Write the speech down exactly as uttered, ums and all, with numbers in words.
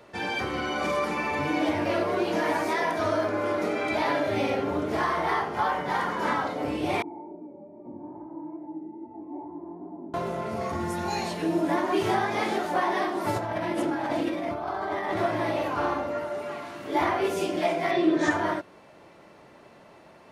La bicicleta y una